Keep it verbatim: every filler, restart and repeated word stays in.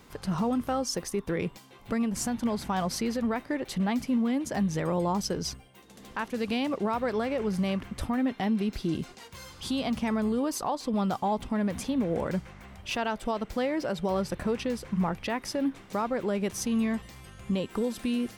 to Hohenfels sixty-three, bringing the Sentinels' final season record to nineteen wins and zero losses. After the game, Robert Leggett was named Tournament M V P. He and Cameron Lewis also won the All-Tournament Team Award. Shout out to all the players as well as the coaches Mark Jackson, Robert Leggett Senior, Nate Goolsby,